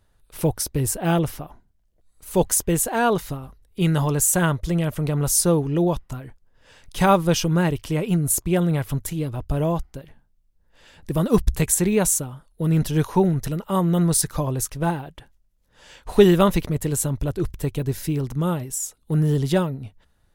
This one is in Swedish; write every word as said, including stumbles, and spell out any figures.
Foxbase Alpha. Foxbase Alpha innehåller samplingar från gamla soul-låtar, covers och märkliga inspelningar från tv-apparater. Det var en upptäcktsresa och en introduktion till en annan musikalisk värld. Skivan fick mig till exempel att upptäcka The Field Mice och Neil Young,